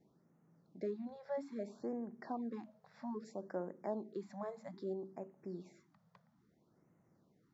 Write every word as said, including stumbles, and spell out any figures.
The universe has soon come back full circle and is once again at peace.